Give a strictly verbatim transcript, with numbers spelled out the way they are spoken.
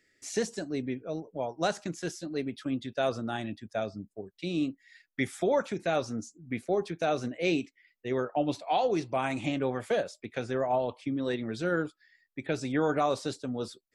consistently, be, well, less consistently between two thousand nine and two thousand fourteen. Before two thousand, before two thousand eight, they were almost always buying hand over fist because they were all accumulating reserves because the euro dollar system was